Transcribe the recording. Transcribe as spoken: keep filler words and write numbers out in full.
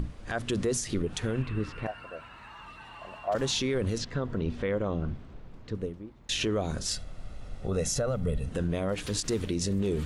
After this, he returned to his capital, and Ardashir and his company fared on till they reached Shiraz, where they celebrated the marriage festivities anew.